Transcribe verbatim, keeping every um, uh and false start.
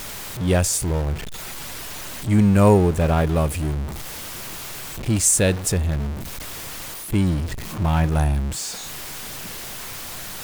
"Yes, Lord, you know that I love you." He said to him, "Feed my lambs."